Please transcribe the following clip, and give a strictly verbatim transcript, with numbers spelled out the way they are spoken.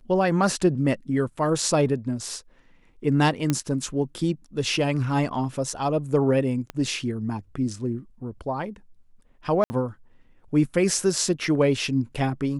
Well, I must admit your far-sightedness in that instance will keep the Shanghai office out of the red ink this year, Mac Peasley replied. However, we face this situation, Cappy,